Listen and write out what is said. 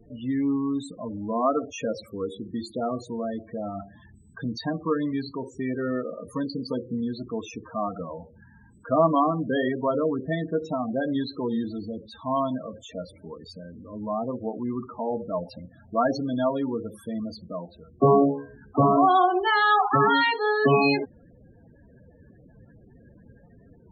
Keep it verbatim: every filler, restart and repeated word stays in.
use a lot of chest voice would be styles like uh, contemporary musical theater, for instance, like the musical Chicago. Come on, babe, why don't we paint the town? That musical uses a ton of chest voice and a lot of what we would call belting. Liza Minnelli was a famous belter. Oh, now I believe.